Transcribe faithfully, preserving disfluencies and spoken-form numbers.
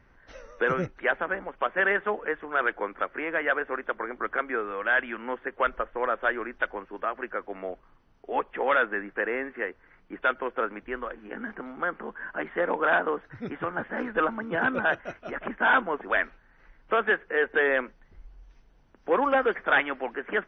Pero ya sabemos, para hacer eso es una recontrafriega. Ya ves ahorita, por ejemplo, el cambio de horario, no sé cuántas horas hay ahorita con Sudáfrica, como ocho horas de diferencia, y, y están todos transmitiendo, y en este momento hay cero grados, y son las seis de la mañana, y aquí estamos, y bueno. Entonces, este, por un lado extraño, porque sí es